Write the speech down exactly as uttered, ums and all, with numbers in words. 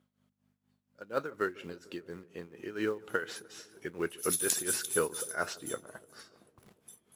Another version is given in Iliou Persis, in which Odysseus kills Astyanax.